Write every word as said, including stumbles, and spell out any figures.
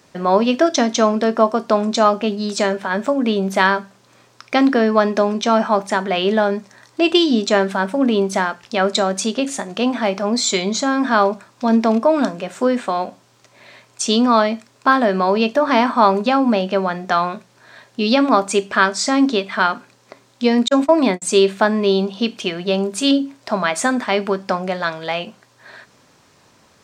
舞亦都着重對各個動作嘅意象反覆練習。根據運動再學習理論，呢啲意象反覆練習有助刺激神經系統損傷後運動功能嘅恢復。此外，芭蕾舞亦都係一項優美嘅運動，與音樂節拍相結合，讓中風人士訓練協調認知同埋身體活動嘅能力。